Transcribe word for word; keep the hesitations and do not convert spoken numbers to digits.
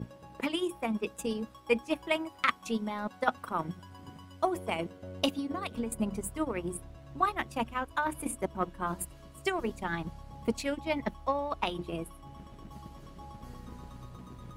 please send it to the jifflings at gmail dot com. Also, if you like listening to stories, why not check out our sister podcast, Storytime, for children of all ages.